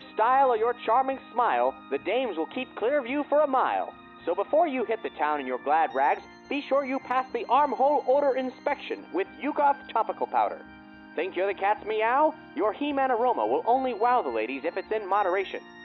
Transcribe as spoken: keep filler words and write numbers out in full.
style or your charming smile, the dames will keep clear of you for a mile. So before you hit the town in your glad rags, be sure you pass the armhole odor inspection with Yugoth topical powder. Think you're the cat's meow? Your He-Man aroma will only wow the ladies if it's in moderation.